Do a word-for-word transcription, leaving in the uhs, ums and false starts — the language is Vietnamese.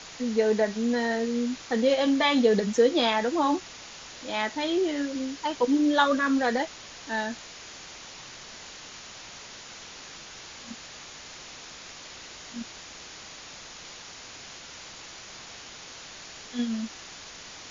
Dự định ờ, hình như em đang dự định sửa nhà đúng không? Nhà thấy ừ, thấy cũng lâu năm rồi đấy. À, ừ.